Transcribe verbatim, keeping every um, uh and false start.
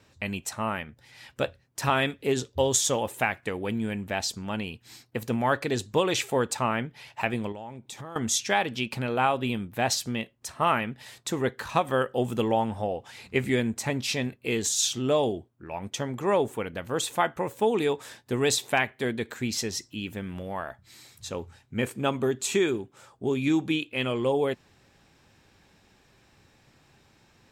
any time. But time is also a factor when you invest money. If the market is bullish for a time, having a long-term strategy can allow the investment time to recover over the long haul. If your intention is slow, long-term growth with a diversified portfolio, the risk factor decreases even more. So myth number two, will you be in a lower